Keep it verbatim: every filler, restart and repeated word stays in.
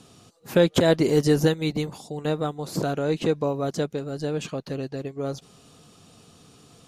فکر کردی اجازه میدیم خونه و مستراحی که با وجب به وجبش خاطره داریم رو از